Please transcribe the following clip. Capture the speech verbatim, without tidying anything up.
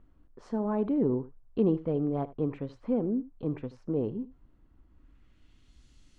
So I do. Anything that interests him interests me.